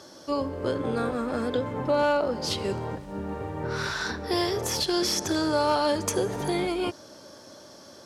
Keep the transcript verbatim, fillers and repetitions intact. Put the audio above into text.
But not about you. It's just a lot to think.